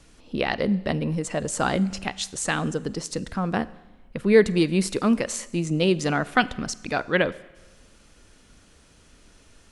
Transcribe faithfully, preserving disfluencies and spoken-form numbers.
he added, bending his head aside to catch the sounds of the distant combat. "If we are to be of use to Uncas, these knaves in our front must be got rid of."